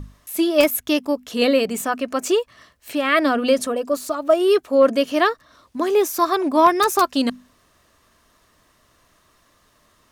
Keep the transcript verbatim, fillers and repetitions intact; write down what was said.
सिएसकेको खेल हेरिसकेपछि फ्यानहरूले छोडेको सबै फोहोर देखेर मैले सहन गर्न सकिनँ।